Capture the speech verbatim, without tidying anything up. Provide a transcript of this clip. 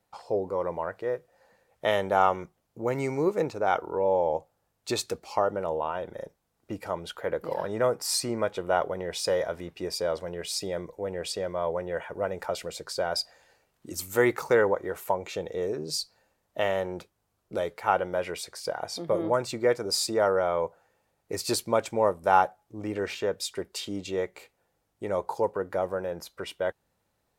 whole go-to-market. And um, when you move into that role, just department alignment becomes critical. Yeah. And you don't see much of that when you're, say, a V P of sales, when you're C M, when you're C M O, when you're running customer success. It's very clear what your function is and like how to measure success. Mm-hmm. But once you get to the C R O, it's just much more of that leadership, strategic, you know, corporate governance perspective.